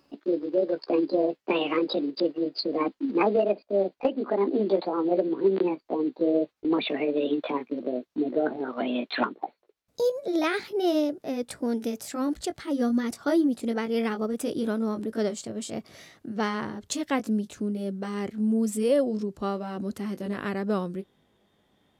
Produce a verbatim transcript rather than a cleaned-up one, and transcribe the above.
ke da dostan ke دقیقاً که به صورت نگرفته. فکر میکنم این دو تا عامل مهمی هستن که ما شاهد این تغییر نگاه آقای ترامپ هستیم. این لحن تند ترامپ چه پیامدهایی میتونه برای روابط ایران و آمریکا داشته باشه و چقدر میتونه بر موضع اروپا و متحدان عرب آمریکا؟